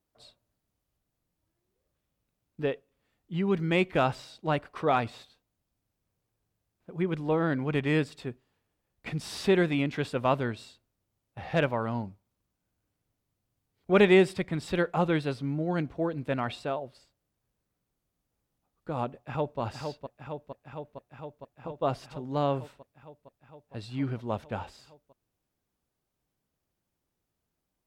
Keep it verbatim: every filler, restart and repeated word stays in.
that you would make us like Christ, that we would learn what it is to consider the interests of others ahead of our own, what it is to consider others as more important than ourselves. God, help us, help, help, help, help, help us to love as you have loved us.